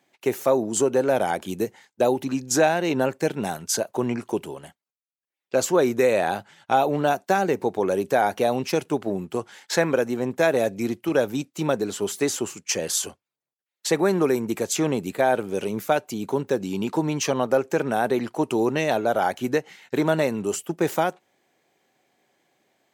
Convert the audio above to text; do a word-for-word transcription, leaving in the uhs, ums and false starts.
che fa uso dell'arachide da utilizzare in alternanza con il cotone. La sua idea ha una tale popolarità che a un certo punto sembra diventare addirittura vittima del suo stesso successo. Seguendo le indicazioni di Carver, infatti, i contadini cominciano ad alternare il cotone all'arachide, rimanendo stupefatti